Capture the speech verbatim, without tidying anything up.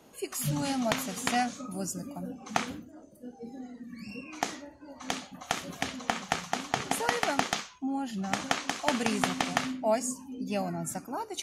Фіксуємо це все вузликом. Зайве можна обрізати. Ось є у нас закладочка.